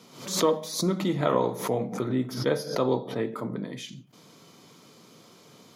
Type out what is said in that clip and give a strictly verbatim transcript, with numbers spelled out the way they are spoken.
Shortstop Snooky Harrell formed the league's best double-play combination.